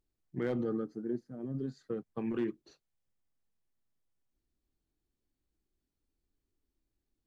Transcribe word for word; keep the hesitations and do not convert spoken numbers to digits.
بجد ولا تدريس؟ أنا أدرس في التمريض.